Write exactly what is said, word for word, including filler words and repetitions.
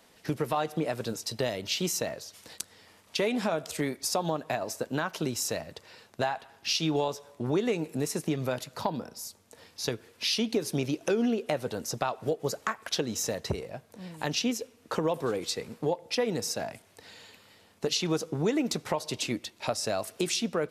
who provides me evidence today. And she says, Jane heard through someone else that Natalie said that she was willing, and this is the inverted commas, so she gives me the only evidence about what was actually said here, mm. and she's corroborating what Jane is saying, that she was willing to prostitute herself if she broke